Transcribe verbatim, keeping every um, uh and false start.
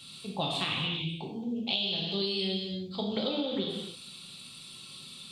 Quả phải thì cũng e là tôi không đỡ được.